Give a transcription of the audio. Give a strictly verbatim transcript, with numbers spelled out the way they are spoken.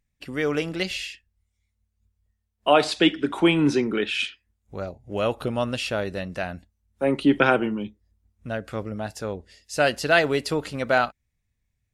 real English? I speak the Queen's English. Well, welcome on the show then, Dan. Thank you for having me. No problem at all. So today we're talking about